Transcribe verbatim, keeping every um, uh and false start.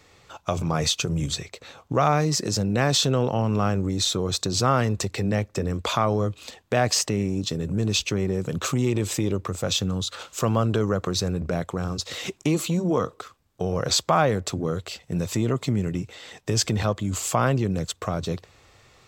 of Maestro Music. Rise is a national online resource designed to connect and empower backstage and administrative and creative theater professionals from underrepresented backgrounds. If you work or aspire to work in the theater community, this can help you find your next project